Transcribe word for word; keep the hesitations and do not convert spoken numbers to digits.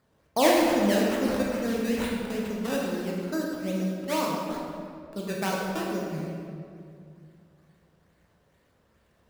All you can know is that the motivation to make a murder and hurt him is wrong, but without settlement.